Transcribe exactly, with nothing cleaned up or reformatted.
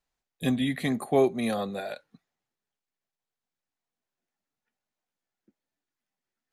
And you can quote me on that.